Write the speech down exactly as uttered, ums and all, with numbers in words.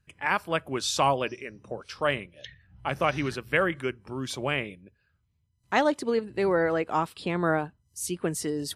Affleck was solid in portraying it. I thought he was a very good Bruce Wayne. I like to believe that they were like off-camera sequences